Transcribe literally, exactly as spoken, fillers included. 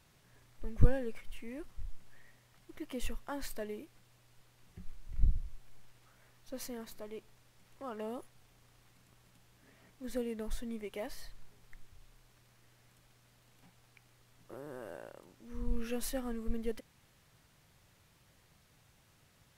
Donc voilà l'écriture. Vous cliquez sur installer. Ça c'est installé. Voilà. Vous allez dans Sony Vegas. Euh, vous j'insère un nouveau médiathèque.